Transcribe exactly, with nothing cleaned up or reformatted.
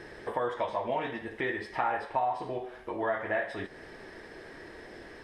First, because I wanted it to fit as tight as possible, but where I could actually